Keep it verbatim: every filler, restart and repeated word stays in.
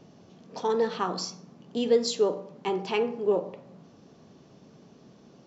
Corner House Evans Road and Tank Road